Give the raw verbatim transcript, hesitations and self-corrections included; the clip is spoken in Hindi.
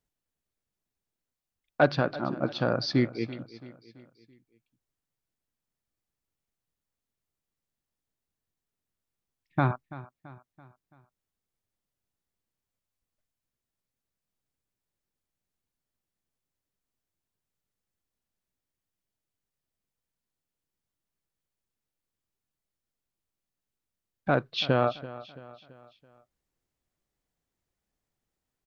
अच्छा अच्छा अच्छा, सीट एक ही। हाँ अच्छा।